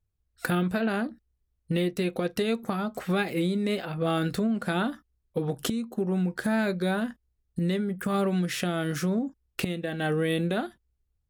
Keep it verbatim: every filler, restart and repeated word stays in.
Kampala netekwatekwa kuba eine abantu nka obukiikuru mukaaga n'emitwaro mushanju kenda na rwenda